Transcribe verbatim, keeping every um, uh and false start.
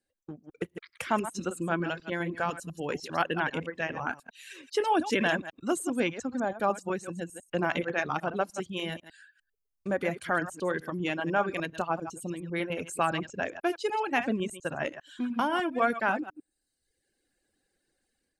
it comes to this moment of hearing God's voice, right, in our everyday life. Do you know what, Jenna? This week, talking about God's voice in his in our everyday life, I'd love to hear maybe a current story from you, and I know we're going to dive into something really exciting today. But you know what happened yesterday? Mm-hmm. I woke up